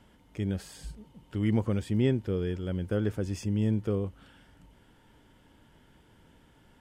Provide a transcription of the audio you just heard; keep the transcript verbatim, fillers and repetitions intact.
que nos tuvimos conocimiento del lamentable fallecimiento